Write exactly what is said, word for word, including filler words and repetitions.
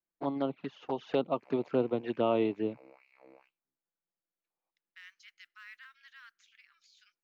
Onlardaki sosyal aktiviteler bence daha iyiydi.